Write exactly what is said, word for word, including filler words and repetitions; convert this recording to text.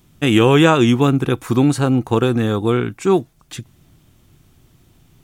여야 의원들의 부동산 거래 내역을 쭉